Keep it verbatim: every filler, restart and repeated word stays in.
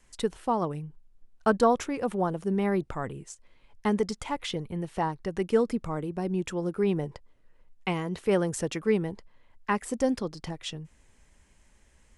to the following: adultery of one of the married parties, and the detection in the fact of the guilty party by mutual agreement, and, failing such agreement, accidental detection.